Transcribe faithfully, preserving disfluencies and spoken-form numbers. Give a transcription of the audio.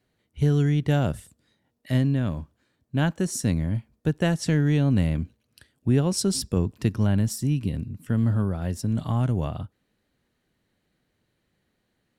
Hilary Duff. And no, not the singer, but that's her real name. We also spoke to Glennis Egan from Horizon Ottawa.